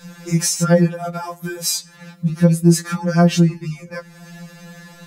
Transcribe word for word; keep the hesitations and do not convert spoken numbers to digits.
excited about this because this could actually mean that